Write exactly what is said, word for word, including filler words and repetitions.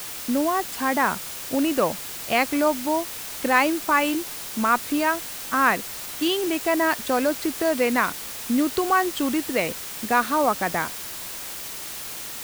ᱱᱚᱣᱟ ᱪᱷᱟᱰᱟ ᱩᱱᱤ ᱫᱚ ᱮᱠᱞᱚᱵᱽᱵᱚ, ᱠᱨᱟᱭᱤᱢ ᱯᱷᱟᱭᱤᱞ, ᱢᱟᱯᱷᱤᱭᱟ ᱟᱨ ᱠᱤᱝ ᱞᱮᱠᱟᱱᱟᱜ ᱪᱚᱞᱚᱛ ᱪᱤᱛᱟᱹᱨ ᱨᱮᱱᱟᱜ ᱧᱩᱛᱩᱢᱟᱱ ᱪᱩᱨᱤᱛ ᱨᱮᱭ ᱜᱟᱦᱟᱣ ᱟᱠᱟᱫᱟ ᱾